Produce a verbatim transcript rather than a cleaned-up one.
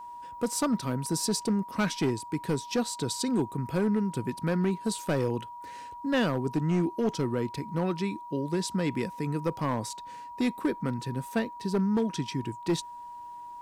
But sometimes the system crashes because just a single component of its memory has failed. Now, with the new AutoRAID technology, all this may be a thing of the past. The equipment, in effect, is a multitude of disks